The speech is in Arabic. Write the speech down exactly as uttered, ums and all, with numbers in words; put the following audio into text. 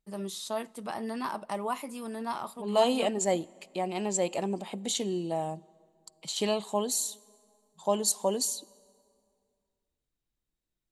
ده مش شرط بقى ان انا ابقى لوحدي وان انا اخرج لوحدي والله انا واكل. زيك، يعني انا زيك، انا ما بحبش ال- الشلل خالص خالص خالص.